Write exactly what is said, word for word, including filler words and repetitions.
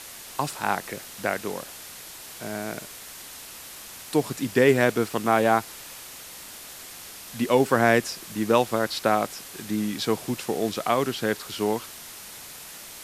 afhaken daardoor. Uh, toch het idee hebben van, nou ja, die overheid, die welvaartsstaat, die zo goed voor onze ouders heeft gezorgd,